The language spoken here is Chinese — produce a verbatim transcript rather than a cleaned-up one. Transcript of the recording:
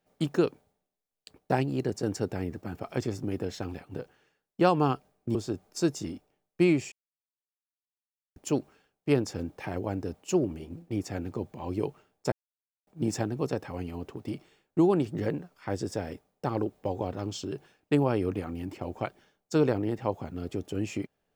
一个单一的政策、单一的办法，而且是没得商量的。要么你就是自己必须住变成台湾的住民，你才能够保有在，你才能够在台湾拥有土地。如果你人还是在大陆，包括当时另外有两年条款，这个两年条款呢就准许